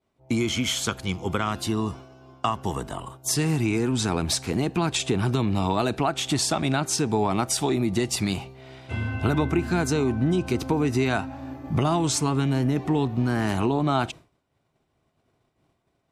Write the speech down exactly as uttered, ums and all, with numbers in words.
Ježiš sa k ním obrátil a povedal: Céry jeruzalemské, neplačte nado mnou, ale plačte sami nad sebou a nad svojimi deťmi. Lebo prichádzajú dni, keď povedia: blahoslavené neplodné loná